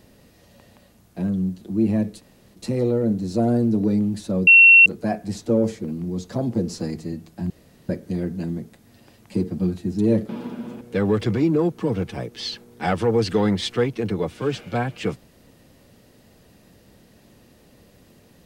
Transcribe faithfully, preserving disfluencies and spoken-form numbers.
And we had to tailor and design the wing so that that distortion was compensated and affect the aerodynamic capability of the aircraft. There were to be no prototypes. Avro was going straight into a first batch of